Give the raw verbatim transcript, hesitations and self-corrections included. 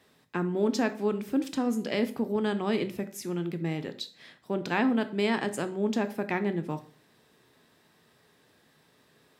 Am Montag wurden fünftausendelf Corona-Neuinfektionen gemeldet, rund dreihundert mehr als am Montag vergangene Woche.